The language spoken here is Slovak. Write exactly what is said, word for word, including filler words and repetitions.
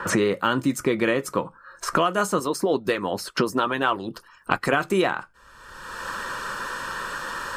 je antické Grécko. Skladá sa zo slov demos, čo znamená ľud, a kratia,